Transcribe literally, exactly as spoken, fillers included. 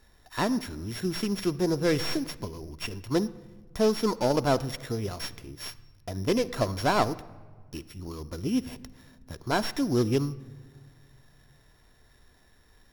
Andrews, who seems to have been a very sensible old gentleman, tells him all about his curiosities. And then it comes out, if you will believe it, that Master William